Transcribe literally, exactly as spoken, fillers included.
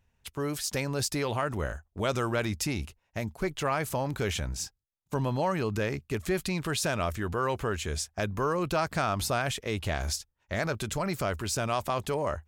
proof stainless steel hardware, weather-ready teak, and quick-dry foam cushions. For Memorial Day, get fifteen percent off your Burrow purchase at burrow dot com slash A cast and up to twenty-five percent off outdoor.